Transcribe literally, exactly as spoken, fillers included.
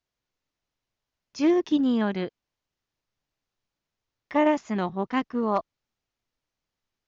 重機によるカラスの捕獲を